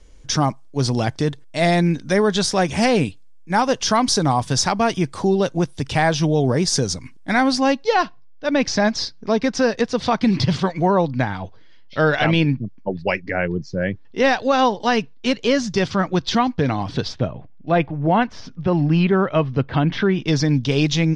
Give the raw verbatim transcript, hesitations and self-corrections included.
Trump was elected. And they were just like, hey, now that Trump's in office, how about you cool it with the casual racism? And I was like, yeah, that makes sense. Like, it's a it's a fucking different world now. Or, I mean, a white guy would say. Yeah, well, like, it is different with Trump in office, though. Like, once the leader of the country is engaging